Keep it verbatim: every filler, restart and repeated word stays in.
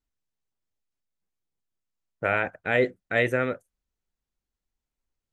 فعايز عايز أعمل